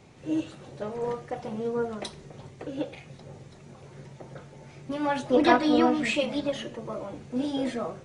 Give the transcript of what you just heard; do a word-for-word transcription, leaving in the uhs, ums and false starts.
Что? Это не ворона. Не может никак. Где ты ее вообще видишь, эту ворону? Вижу.